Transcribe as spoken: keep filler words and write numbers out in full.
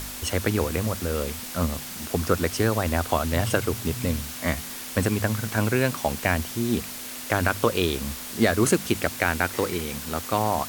ใช้ประโยชน์ได้หมดเลยเออผมจดเลคเชอร์ไว้นะพอเนี้ยสรุปนิดนึงอ่ะมันจะมีทั้งทั้งเรื่องของการที่การรักตัวเองอย่ารู้สึกผิดกับการรักตัวเองแล้วก็